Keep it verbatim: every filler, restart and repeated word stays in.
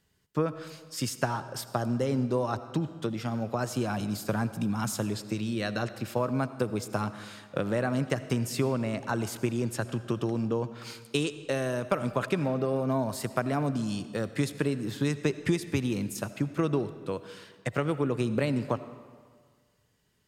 si sta spandendo a tutto, diciamo quasi ai ristoranti di massa, alle osterie, ad altri format, questa eh, veramente attenzione all'esperienza a tutto tondo e eh, però in qualche modo no, se parliamo di eh, più, esper- più esperienza, più prodotto, è proprio quello che i brand in qualche